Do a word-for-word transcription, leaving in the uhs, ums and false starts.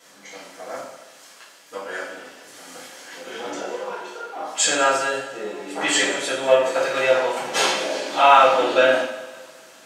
Dobra, ja trzy razy wpisz procedurę w kategoriach A albo B.